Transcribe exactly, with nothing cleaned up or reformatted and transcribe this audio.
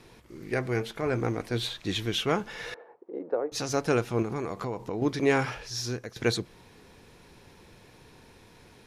Ja byłem w szkole, mama też gdzieś wyszła i do ojca zatelefonowano około południa z ekspresu